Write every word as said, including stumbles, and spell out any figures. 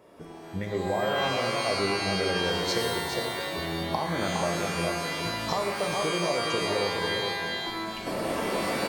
நீங்கள் வாழாமல் அது உங்களை செய்ய ஆமென் அன்பார்களா. ஆகத்தான் திருமணம் சொல்கிறது,